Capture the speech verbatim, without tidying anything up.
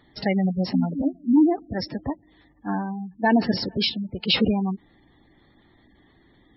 ಸ್ಟೈಲನ್ನು ಅಭ್ಯಾಸ ಮಾಡಿದೆ. ಈಗ ಪ್ರಸ್ತುತ ಗಾನ ಸರಸ್ವತಿ ಶ್ರೀಮತಿ ಕಿಶೋರಿ ಅಮ್ಮ